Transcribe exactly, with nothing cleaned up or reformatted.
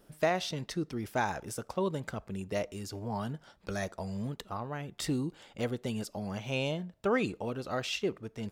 Fashion two three five is a clothing company that is one, black owned. All right. Two, everything is on hand. Three, orders are shipped within